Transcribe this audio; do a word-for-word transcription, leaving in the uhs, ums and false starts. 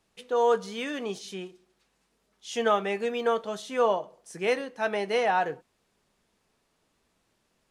人を自由にし、主の恵みの年を告げるためである。